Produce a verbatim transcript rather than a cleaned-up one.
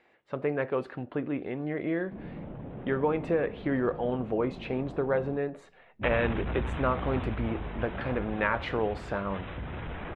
something that goes completely in your ear, you're going to hear your own voice change the resonance, and it's not going to be the kind of natural sound.